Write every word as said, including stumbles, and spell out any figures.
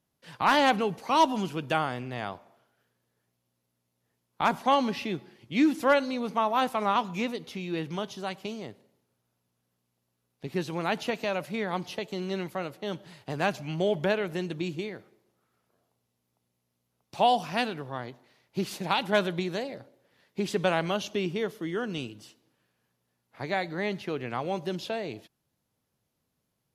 I have no problems with dying now. I promise you, you threaten me with my life and I'll give it to you as much as I can. Because when I check out of here, I'm checking in in front of him, and that's more better than to be here. Paul had it right. He said, I'd rather be there. He said, but I must be here for your needs. I got grandchildren. I want them saved.